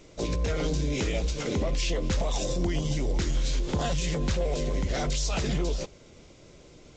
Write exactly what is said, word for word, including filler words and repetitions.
Вообще похую, вообще полный, абсолютно.